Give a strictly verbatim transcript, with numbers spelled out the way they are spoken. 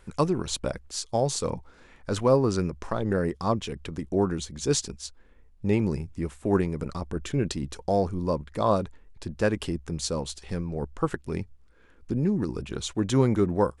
in other respects also, as well as in the primary object of the order's existence, namely the affording of an opportunity to all who loved God to dedicate themselves to Him more perfectly, the new religious were doing good work.